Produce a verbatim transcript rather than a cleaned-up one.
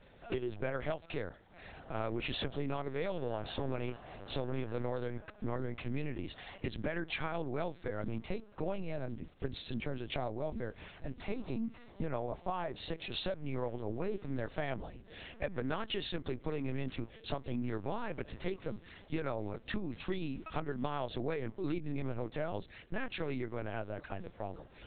is better health care, uh, which is simply not available on so many so many of the northern northern communities. It's better child welfare. I mean, take going in, and, for instance, in terms of child welfare, and taking, you know, a five, six, or seven-year-old away from their family, and, but not just simply putting them into something nearby, but to take them, you know, two, three hundred miles away and leaving them in hotels. Naturally, you're going to have that kind of problem.